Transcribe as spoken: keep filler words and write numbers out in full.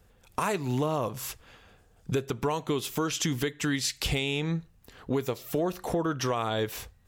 I love that the Broncos' first two victories came with a fourth quarter drive